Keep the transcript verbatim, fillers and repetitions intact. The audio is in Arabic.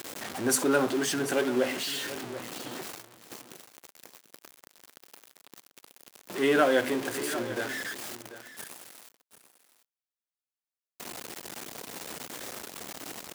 الناس كلها ما تقولش ان انت راجل وحش. ايه رأيك انت في الفيلم ده؟